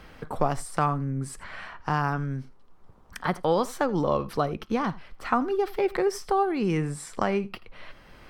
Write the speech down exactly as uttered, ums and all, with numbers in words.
request songs. Um, I'd also love, like, yeah, tell me your fave ghost stories. Like,